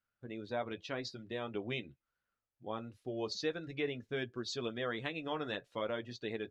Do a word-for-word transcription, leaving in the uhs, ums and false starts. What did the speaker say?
and he was able to chase them down to win. One, four, seventh getting third, Priscilla Mary, hanging on in that photo just ahead of